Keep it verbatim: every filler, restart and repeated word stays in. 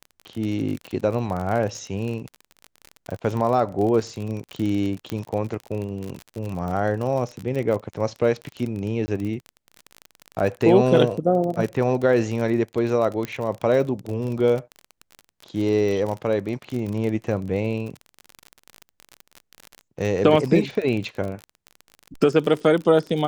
que, que dá no mar, assim. Aí faz uma lagoa, assim, que, que encontra com, com o mar. Nossa, bem legal, cara. Tem umas praias pequenininhas ali. Aí tem Pô, cara, um, que da hora. aí tem um lugarzinho ali depois da lagoa que chama Praia do Gunga, que é uma praia bem pequenininha ali também. É, é Então, bem é bem assim, diferente, cara. então você prefere por assim